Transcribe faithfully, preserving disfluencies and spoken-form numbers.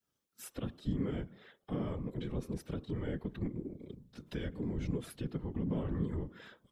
ztratíme a kdy vlastně ztratíme jako tu, ty jako možnosti toho globálního